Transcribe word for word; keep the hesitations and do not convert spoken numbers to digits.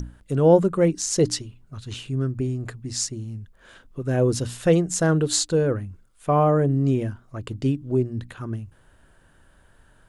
In all the great city not a human being could be seen, but there was a faint sound of stirring, far and near, like a deep wind coming.